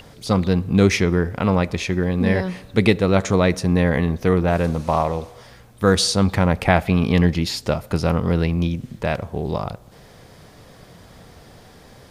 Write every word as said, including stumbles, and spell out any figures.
something, no sugar. I don't like the sugar in there, yeah. but get the electrolytes in there and then throw that in the bottle versus some kind of caffeine energy stuff because I don't really need that a whole lot.